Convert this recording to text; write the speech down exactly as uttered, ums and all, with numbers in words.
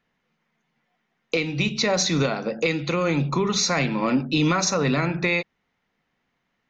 En dicha ciudad entró en Kurt Simon y más adelante